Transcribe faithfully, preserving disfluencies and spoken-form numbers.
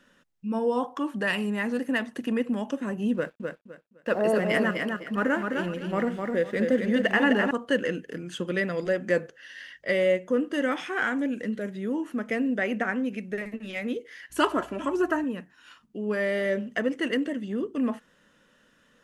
مواقف ده يعني عايزة أقول لِك أنا قابلت كمية مواقف عجيبة. طب آه، ثواني أنا أنا مرّة يعني مرّة في في interview ده أنا اللي رفضت ال ال الشغلانة والله بجد. آآ كنت رايحة أعمل interview في مكان بعيد عني جدًا يعني، سفر في محافظة تانية، وقابلت الinterview والمف